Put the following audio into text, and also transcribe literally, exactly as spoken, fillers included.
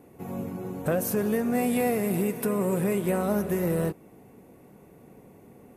असल में ये ही तो है याद।